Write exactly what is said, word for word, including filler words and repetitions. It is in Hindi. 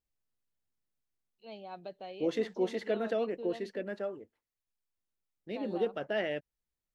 नहीं, आप बताइए, कोशिश मुझे कोशिश करना मतलब अभी चाहोगे, कोशिश तुरंत। करना चाहोगे? नहीं नहीं, मुझे कला। पता है।